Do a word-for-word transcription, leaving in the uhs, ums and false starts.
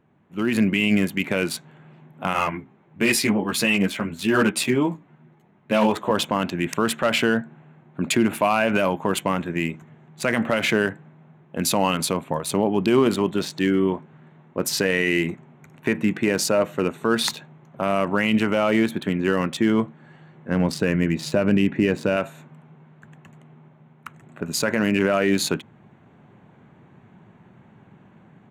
The reason being is because um, basically what we're saying is from zero to two, that will correspond to the first pressure. From two to five, that will correspond to the second pressure, and so on and so forth. So what we'll do is we'll just do, let's say, fifty P S F for the first uh, range of values between zero and two, and then we'll say maybe seventy P S F for the second range of values. So